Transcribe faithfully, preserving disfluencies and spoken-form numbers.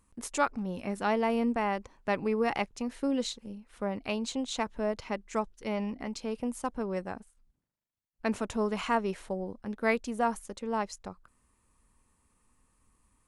It struck me as I lay in bed that we were acting foolishly, for an ancient shepherd had dropped in and taken supper with us, and foretold a heavy fall and great disaster to livestock.